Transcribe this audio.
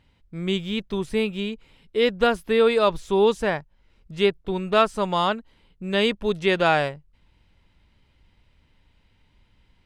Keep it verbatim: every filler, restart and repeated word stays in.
मिगी तुसें गी एह् दसदे होई अफसोस ऐ जे तुं'दा समान नेईं पुज्जे दा ऐ।